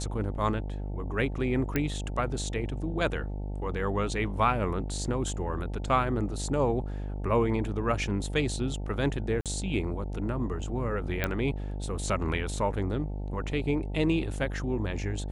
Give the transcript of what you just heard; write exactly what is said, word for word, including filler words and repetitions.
consequent upon it were greatly increased by the state of the weather, for there was a violent snowstorm at the time, and the snow, blowing into the Russians' faces, prevented their seeing what the numbers were of the enemy so suddenly assaulting them, or taking any effectual measures